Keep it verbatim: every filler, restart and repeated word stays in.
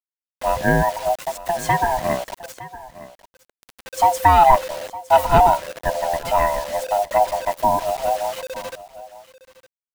Since fire of energy of the material is being printed at the